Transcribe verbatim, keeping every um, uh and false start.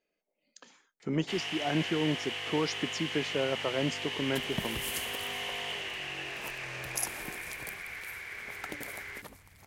Für mich ist die Einführung sektorspezifischer Referenzdokumente vom